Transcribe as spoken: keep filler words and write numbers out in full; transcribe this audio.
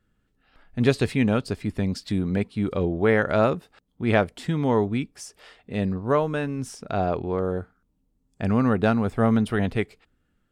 And just a few notes, a few things to make you aware of. We have two more weeks in Romans. Uh, we're, and when we're done with Romans, we're going to take